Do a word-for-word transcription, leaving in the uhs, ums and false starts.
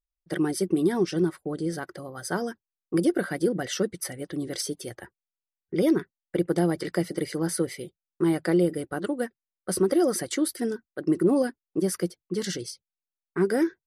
Тормозит меня уже на входе из актового зала, где проходил большой педсовет университета. Лена, преподаватель кафедры философии, моя коллега и подруга, посмотрела сочувственно, подмигнула, дескать, держись. Ага,